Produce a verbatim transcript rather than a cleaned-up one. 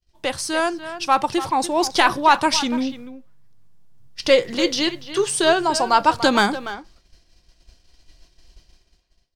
personne, je vais apporter Françoise, Caro attend chez nous. J'étais legit tout seul dans son appartement.